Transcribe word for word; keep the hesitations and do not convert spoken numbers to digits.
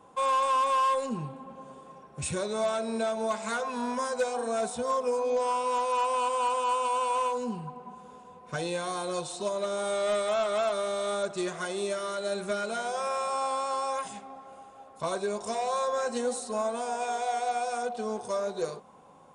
أشهد أن محمدًا رسول الله حي على الصلاة حي على الفلاح قد قامت الصلاة قد